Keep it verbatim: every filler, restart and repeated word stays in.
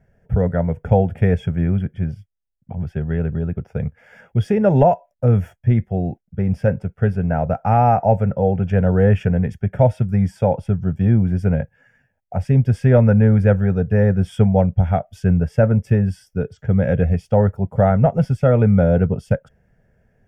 program of cold case reviews, which is obviously a really, really good thing. We're seeing a lot of people being sent to prison now that are of an older generation, and it's because of these sorts of reviews, isn't it? I seem to see on the news every other day there's someone perhaps in the seventies that's committed a historical crime, not necessarily murder, but sex.